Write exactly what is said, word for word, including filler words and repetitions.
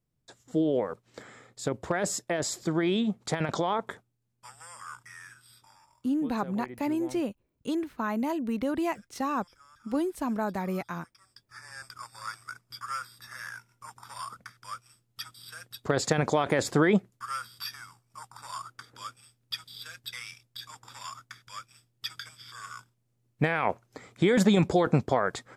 four. So press S three, ten o'clock. In Bhavna cunning J in final video रिया चाप बइन सामराव दाड़ियाआ. Press ten o'clock S three. Press two o'clock button to set eight o'clock button to confirm. Now, here's the important part.